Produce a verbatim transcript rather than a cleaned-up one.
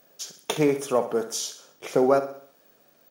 Kate Roberts, Llywel...